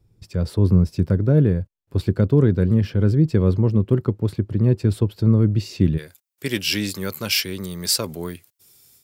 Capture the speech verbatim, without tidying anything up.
осознанности и так далее, после которой дальнейшее развитие возможно только после принятия собственного бессилия перед жизнью, отношениями, собой.